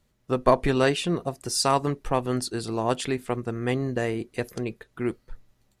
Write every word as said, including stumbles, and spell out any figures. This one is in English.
The population of the southern province is largely from the Mende ethnic group.